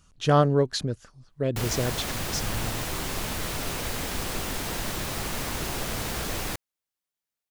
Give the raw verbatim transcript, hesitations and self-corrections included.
John Rokesmith read his abstracts.